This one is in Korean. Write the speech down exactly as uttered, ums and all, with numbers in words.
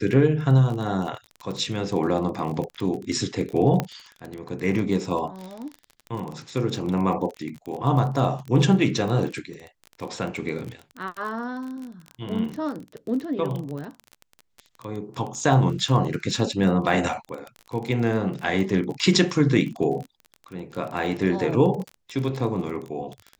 들을 하나하나 거치면서 올라오는 방법도 있을 테고, 아니면 그 내륙에서 어, 어, 숙소를 잡는 방법도 있고. 아, 맞다. 온천도 있잖아, 이쪽에. 덕산 쪽에 가면. 아, 음, 음. 온천, 온천 이름은 그럼 뭐야? 거기 덕산 온천 이렇게 찾으면 많이 나올 거야. 거기는 아이들 뭐 키즈풀도 있고, 그러니까 어, 아이들대로 튜브 타고 놀고,